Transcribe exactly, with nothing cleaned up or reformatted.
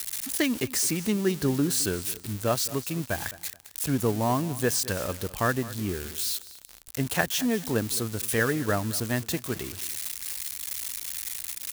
Something exceedingly delusive in thus looking back through the long vista of departed years, and catching a glimpse of the fairy realms of antiquity.